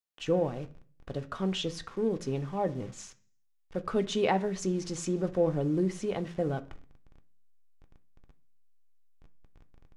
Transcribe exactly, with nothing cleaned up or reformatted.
joy, but of conscious cruelty and hardness. For could she ever cease to see before her Lucy and Philip?